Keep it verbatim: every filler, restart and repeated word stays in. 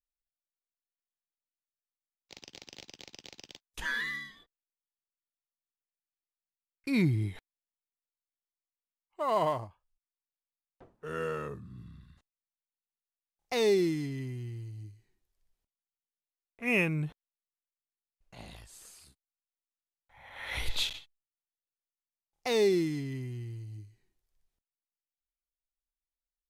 E. Ah. M. A. N. S. H. A.